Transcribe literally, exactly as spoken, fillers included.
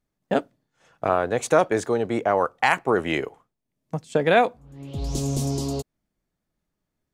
Yep. Uh, next up is going to be our app review. Let's check it out.